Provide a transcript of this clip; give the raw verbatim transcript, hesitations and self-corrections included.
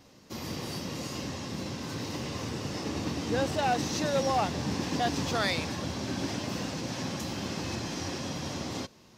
Just out of sheer luck, catch a train.